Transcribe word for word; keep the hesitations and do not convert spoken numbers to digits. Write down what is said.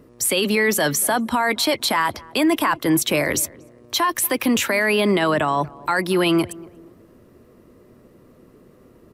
Saviors of subpar chit-chat in the captain's chairs. Chuck's the contrarian know-it-all, arguing